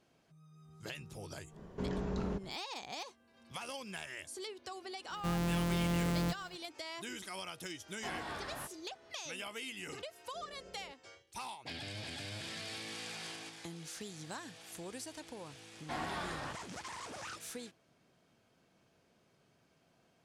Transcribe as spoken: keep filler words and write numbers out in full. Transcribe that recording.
Vänd på dig. Nej. Vadå nej? Sluta Ove, lägg av. Jag vill ju. Men jag vill inte. Du ska vara tyst nu. Men släpp mig. Men jag vill ju. Men du får inte. Fan. En skiva får du sätta på. Skiva.